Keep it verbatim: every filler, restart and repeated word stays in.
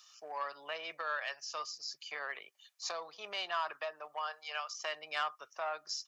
for labor and Social Security. So he may not have been the one, you know, sending out the thugs